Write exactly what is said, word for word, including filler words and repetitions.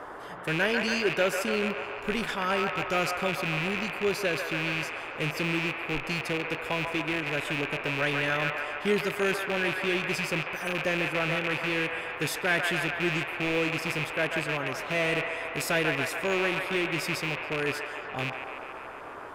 For ninety, it does seem pretty high, but does come some really cool accessories and some really cool detail with the Kong figures. Let's actually look at them right now. Here's the first one right here. You can see some battle damage around him right here. The scratches look really cool. You can see some scratches around his head, the side of his fur right here. You can see some, of course, um,